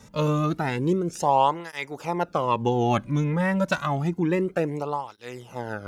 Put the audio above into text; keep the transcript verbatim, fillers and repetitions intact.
เออแต่นี่มันซ้อมไงกูแค่มาต่อบทมึงแม่งก็จะเอาให้กูเล่นเต็มตลอดเลยห่า